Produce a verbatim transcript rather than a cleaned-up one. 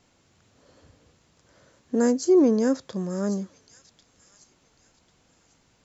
найди меня в тумане